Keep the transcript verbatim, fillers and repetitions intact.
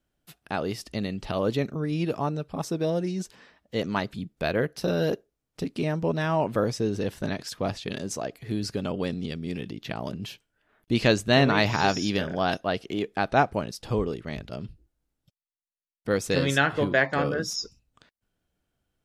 at least an intelligent read on the possibilities, it might be better to to gamble now versus if the next question is like, who's going to win the immunity challenge? Because then I have even let, like, at that point, it's totally random. Versus, can we not go back goes. on this?